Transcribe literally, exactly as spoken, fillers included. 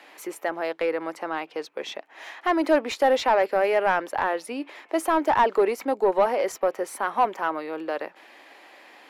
سیستم‌های غیر متمرکز باشه. همینطور بیشتر شبکه‌های رمز ارزی به سمت الگوریتم گواه اثبات سهام تمایل داره.